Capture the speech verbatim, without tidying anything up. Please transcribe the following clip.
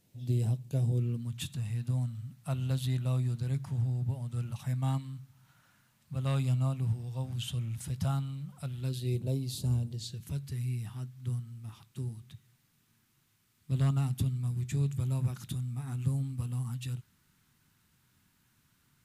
دي حقه المجتهدون الذي لا يدركه بعد الحمم ولا يناله غوص الفتن الذي ليس لصفته حد محدود ولا نعت موجود ولا وقت معلوم ولا أجل